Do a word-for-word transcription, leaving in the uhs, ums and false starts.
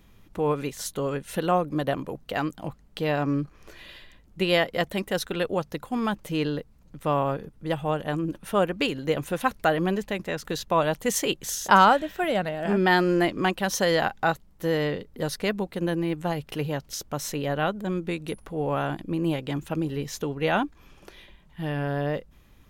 på visst och förlag med den boken. Och eh, det, jag tänkte jag skulle återkomma till vad jag har en förebild, det är en författare, men det tänkte jag skulle spara till sist. Ja, det får du gärna göra. Men man kan säga att eh, jag skrev boken, den är verklighetsbaserad. Den bygger på min egen familjehistoria. Eh,